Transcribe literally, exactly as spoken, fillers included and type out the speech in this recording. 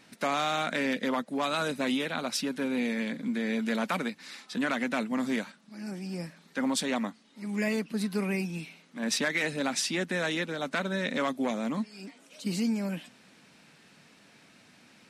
Está eh, evacuada desde ayer a las siete de, de, de la tarde. Señora, ¿qué tal? Buenos días. Buenos días. ¿Usted cómo se llama? Eulalia Esposito Reyes. Me decía que desde las siete de ayer de la tarde evacuada, ¿no? Sí, sí señor.